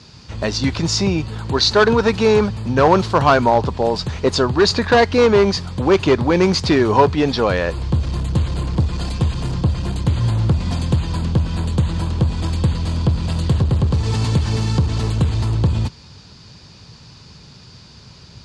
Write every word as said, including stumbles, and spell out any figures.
As you can see, we're starting with a game known for high multiples. It's Aristocrat Gaming's Wicked Winnings two. Hope you enjoy it.